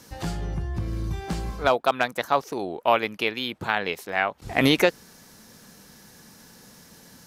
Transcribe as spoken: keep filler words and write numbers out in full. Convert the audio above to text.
เรากำลังจะเข้าสู่ Orangery Palace แล้วอันนี้ก็